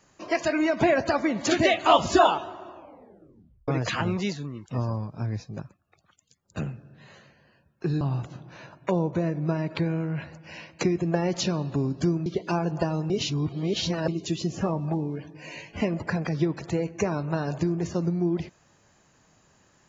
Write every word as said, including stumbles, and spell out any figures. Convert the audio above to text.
약자를 위한 베라타윈 절대 없어. 우리 강지수님께서. 어, 알겠습니다. Love, oh baby my girl, 그대 나의 전부. 이게 아름다운 이 shoot me shine 주신 선물. 행복한가요 그대가 만 눈에서 눈물이.